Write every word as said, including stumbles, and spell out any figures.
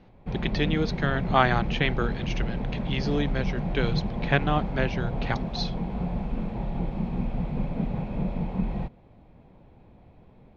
The continuous current ion chamber instrument can easily measure dose but cannot measure counts.